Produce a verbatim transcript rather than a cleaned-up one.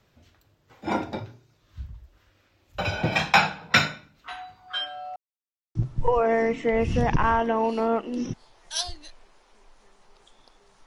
Or should I say I know nothing.